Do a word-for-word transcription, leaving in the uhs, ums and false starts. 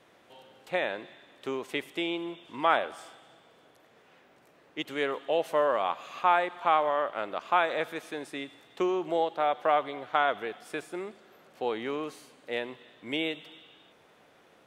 ten to fifteen miles. It will offer a high power and high efficiency two-motor plug-in hybrid system for use in mid